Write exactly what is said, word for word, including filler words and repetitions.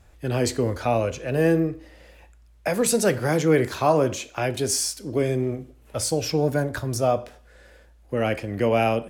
in high school and college. And then ever since I graduated college, I've just, when a social event comes up where I can go out